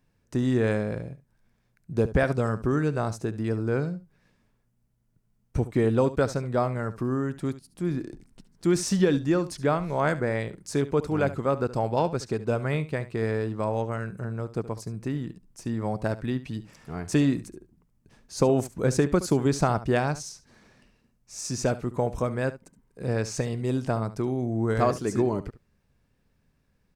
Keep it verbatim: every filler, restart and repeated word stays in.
euh, de perdre un peu là, dans ce deal-là pour que l'autre personne gagne un peu. Toi, toi, toi s'il y a le deal, tu gagnes, ouais, ben, tire pas trop la couverte de ton bord parce que demain, quand que, il va y avoir un, une autre opportunité, ils vont t'appeler. Puis, ouais. Sauve, essaye pas de sauver cent piastres si ça peut compromettre euh, cinq mille tantôt. Ou, euh, casse l'ego un peu.